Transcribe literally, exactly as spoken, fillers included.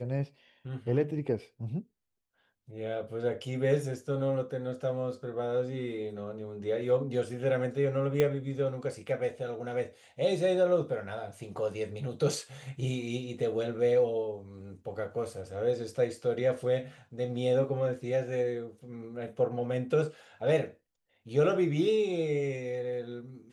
Ujú. eléctricas. Ujú. Ya, pues aquí ves, esto no lo te- no estamos preparados y no, ni un día. Yo, yo sinceramente yo no lo había vivido nunca, sí que a veces, alguna vez, ¡eh, se ha ido la luz! Pero nada, cinco o diez minutos y, y te vuelve o mm, poca cosa, ¿sabes? Esta historia fue de miedo, como decías, de, mm, por momentos. A ver, yo lo viví,